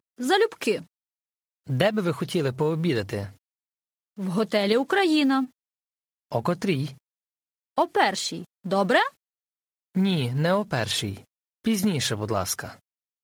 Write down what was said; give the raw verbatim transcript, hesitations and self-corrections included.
Залюбки. Де би ви хотіли пообідати? В готелі «Україна». О котрій? О першій. Добре? Ні, не о першій. Пізніше, будь ласка.